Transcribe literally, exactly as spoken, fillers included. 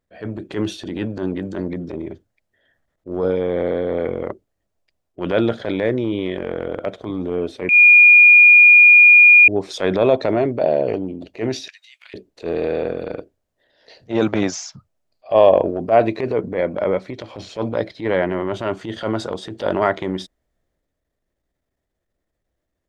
بحب الكيمستري جدا جدا جدا يعني. و... وده اللي خلاني آه، ادخل صيدله. وفي صيدله كمان بقى الكيمستري دي بقت اه هي البيز. آه، وبعد كده بقى بقى بقى في تخصصات بقى كتيره، يعني مثلا في خمس او ست انواع كيمستري.